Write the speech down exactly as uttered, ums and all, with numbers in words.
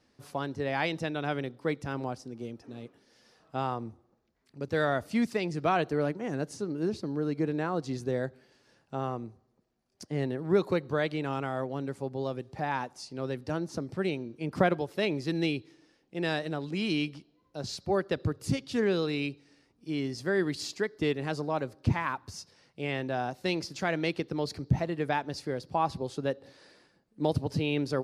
Fun today. I intend on having a great time watching the game tonight. Um, but there are a few things about it that were like, man, that's some, there's some really good analogies there. Um, and real quick, bragging on our wonderful, beloved Pats. You know, they've done some pretty in- incredible things in the in a in a league, a sport that particularly is very restricted and has a lot of caps and uh, things to try to make it the most competitive atmosphere as possible, so that multiple teams are